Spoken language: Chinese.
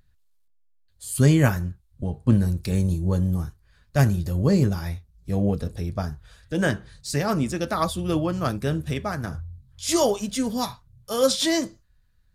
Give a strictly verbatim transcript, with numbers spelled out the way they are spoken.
虽然我不能给你温暖，但你的未来有我的陪伴。等等，谁要你这个大叔的温暖跟陪伴呢、啊？就一句话，恶心！